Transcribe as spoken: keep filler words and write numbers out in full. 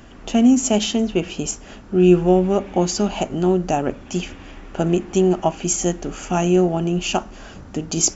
training sessions with his revolver also had no directive permitting officers to fire warning shots to disperse